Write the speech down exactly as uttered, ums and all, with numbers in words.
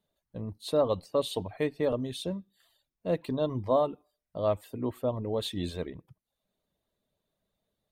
Nettaɣ-d taṣebḥit iɣmisen akken ad nḍall ɣef tlufa n wass yezrin.